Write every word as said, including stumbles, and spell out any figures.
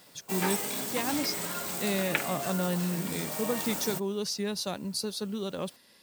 skulle fjernes. Øh, og, og når en øh, fodbolddirektør går ud og siger sådan, så, så lyder det også